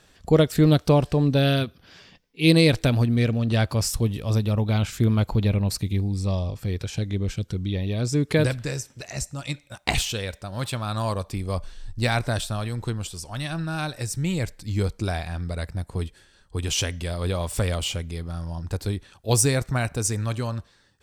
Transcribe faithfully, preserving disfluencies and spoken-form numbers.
korrekt filmnek tartom, de én értem, hogy miért mondják azt, hogy az egy arrogáns film, meg hogy Aronofsky kihúzza a fejét a seggéből, stb. Ilyen jelzőket. De, de, ez, de ezt, na, én ezt se értem, hogyha már narratíva gyártásnál vagyunk, hogy most az anyámnál ez miért jött le embereknek, hogy, hogy a segge, vagy a feje a seggében van. Tehát, hogy azért, mert ez egy nagyon